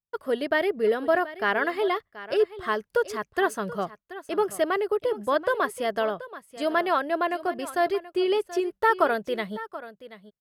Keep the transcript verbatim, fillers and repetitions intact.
ଖୋଲିବାରେ ବିଳମ୍ବର କାରଣ ହେଲା ଏଇ ଫାଲ୍ତୁ ଛାତ୍ର ସଂଘ ଏବଂ ସେମାନେ ଗୋଟେ ବଦମାସିଆ ଦଳ ଯେଉଁମାନେ ଅନ୍ୟମାନଙ୍କ ବିଷୟରେ ତିଳେ ଚିନ୍ତା କରନ୍ତି ନାହିଁ।